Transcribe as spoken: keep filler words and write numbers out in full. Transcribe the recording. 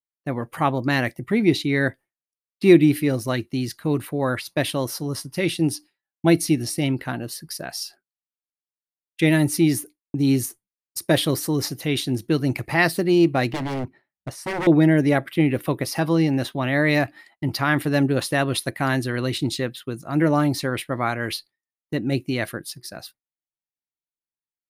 that were problematic the previous year, D O D feels like these Code four special solicitations might see the same kind of success. J nine sees these special solicitations building capacity by giving a single winner the opportunity to focus heavily in this one area and time for them to establish the kinds of relationships with underlying service providers that make the effort successful.